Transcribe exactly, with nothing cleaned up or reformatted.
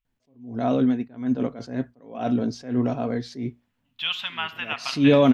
formulado el medicamento, lo que hace es probarlo en células a ver si... Yo sé más de la parte de